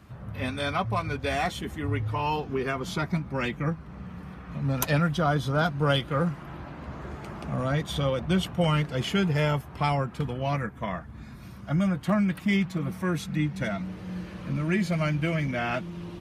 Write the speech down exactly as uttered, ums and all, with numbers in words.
And then up on the dash, if you recall, we have a second breaker. I'm going to energize that breaker. All right, so at this point, I should have power to the water car. I'm going to turn the key to the first D ten. And the reason I'm doing that